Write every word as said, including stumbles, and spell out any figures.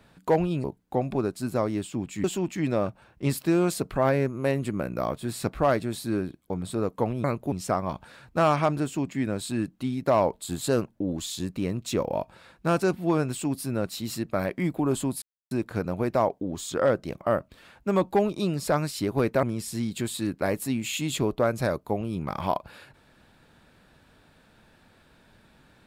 供应公布的制造业数据，这数据呢 ，Industrial Supply Management 啊，就是 supply 就是我们说的供应供应商啊，那他们这数据呢是低到只剩 五十点九 哦，那这部分的数字呢，其实本来预估的数字可能会到 五十二点二， 那么供应商协会当名思义就是来自于需求端才有供应嘛，哈。